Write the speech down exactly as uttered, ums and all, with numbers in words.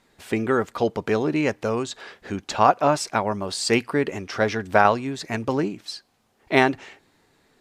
finger of culpability at those who taught us our most sacred and treasured values and beliefs. And